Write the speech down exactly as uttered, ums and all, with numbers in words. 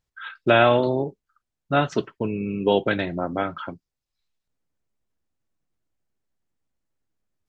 แล้วล่าสุดคุณโบไปไหนมาบ้างครับ